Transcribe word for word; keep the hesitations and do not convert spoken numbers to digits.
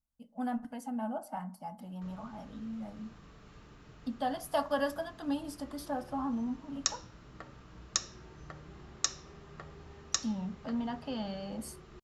Una empresa me habló, o sea, ya entregué mi hoja de vida y, y tales. ¿Te acuerdas cuando tú me dijiste que estabas trabajando en un público? Sí, pues mira que es